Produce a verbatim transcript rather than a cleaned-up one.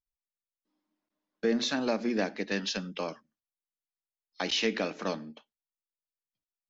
Pensa en la vida que tens entorn, aixeca el front.